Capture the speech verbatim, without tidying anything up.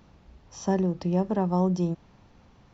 салют я воровал деньги